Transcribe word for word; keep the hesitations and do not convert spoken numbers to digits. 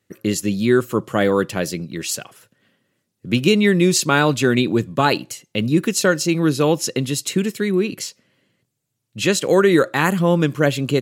is the year for prioritizing yourself. Begin your new smile journey with Byte, and you could start seeing results in just two to three weeks. Just order your at-home impression kit